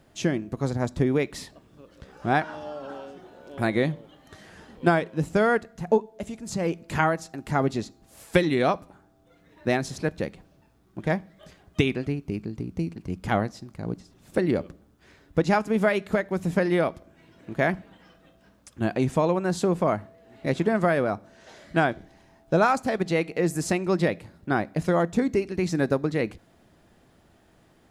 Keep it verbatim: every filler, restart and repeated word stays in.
tune because it has two weeks. Right? Thank you. Now, the third... T- oh, if you can say carrots and cabbages fill you up, then it's a slip jig. Okay? Deedle-dee, deedle-dee, deedle-dee. Carrots and cabbages fill you up. But you have to be very quick with the fill you up. Okay? Now, are you following this so far? Yes, you're doing very well. Now, the last type of jig is the single jig. Now, if there are two deedle-dees in a double jig,